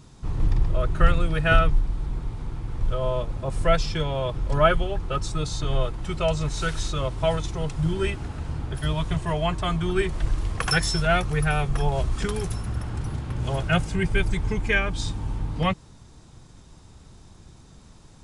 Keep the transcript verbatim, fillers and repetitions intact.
Uh, currently we have uh, a fresh uh, arrival. That's this uh, two thousand six uh, Power Stroke dually. If you're looking for a one-ton dually. Next to that we have uh, two uh, F three fifty crew cabs. One